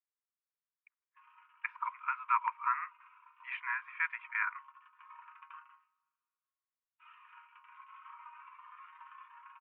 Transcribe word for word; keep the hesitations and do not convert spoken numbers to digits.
Es kommt also darauf an, wie schnell Sie fertig werden.